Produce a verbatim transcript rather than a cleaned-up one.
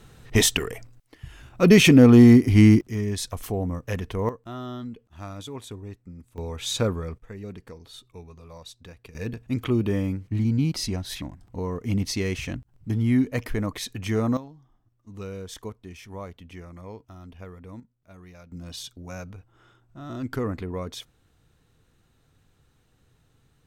history. Additionally, he is a former editor and has also written for several periodicals over the last decade, including L'Initiation, or Initiation, the New Equinox Journal, the Scottish Rite Journal and Herodom, Ariadne's Web, and currently writes